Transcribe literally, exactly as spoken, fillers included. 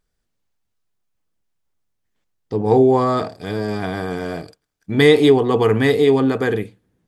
طب هو آه مائي ولا برمائي ولا بري؟